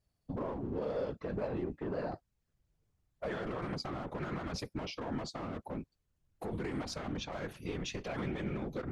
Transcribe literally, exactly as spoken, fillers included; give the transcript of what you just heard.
وكباري وكده يعني. ايوه لو انا مثلا اكون انا ماسك مشروع مثلا، كنت كوبري مثلا مش عارف ايه، مش هيتعمل منه غير